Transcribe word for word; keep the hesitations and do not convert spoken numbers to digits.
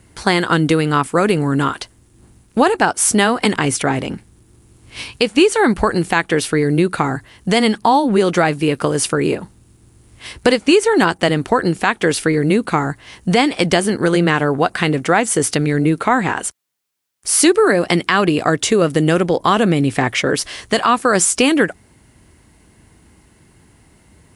plan on doing off-roading or not. What about snow and ice riding? If these are important factors for your new car, then an all-wheel drive vehicle is for you. But if these are not that important factors for your new car, then it doesn't really matter what kind of drive system your new car has. Subaru and Audi are two of the notable auto manufacturers that offer a standard